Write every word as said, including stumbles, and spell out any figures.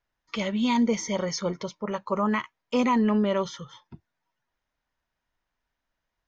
que habían de ser resueltos por la corona eran numerosos.